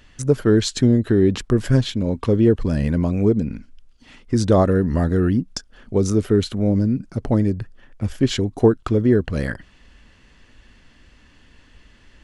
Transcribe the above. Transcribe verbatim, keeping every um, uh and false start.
was the first to encourage professional clavier playing among women. His daughter Marguerite was the first woman appointed official court clavier player.